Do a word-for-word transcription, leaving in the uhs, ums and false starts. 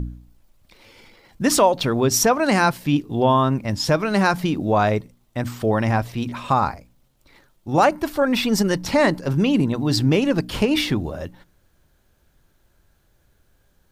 This altar was seven and a half feet long and seven and a half feet wide and four and a half feet high. Like the furnishings in the tent of meeting, it was made of acacia wood.